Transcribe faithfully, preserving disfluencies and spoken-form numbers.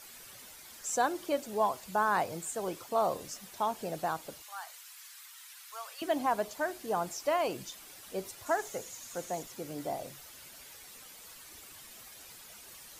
Some kids walked by in silly clothes, talking about the play. We'll even have a turkey on stage. It's perfect for Thanksgiving Day.